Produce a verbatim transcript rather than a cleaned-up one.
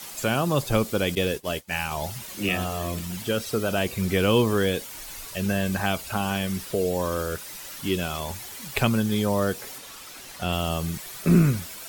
So I almost hope that I get it like now, yeah, um, just so that I can get over it and then have time for, you know, coming to New York, um,